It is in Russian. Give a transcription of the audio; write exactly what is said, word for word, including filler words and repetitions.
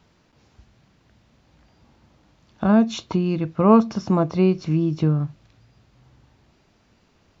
а четыре просто смотреть видео